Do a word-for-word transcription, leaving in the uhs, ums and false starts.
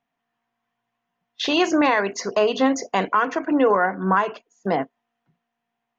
She is married to agent and entrepreneur Mike Smith.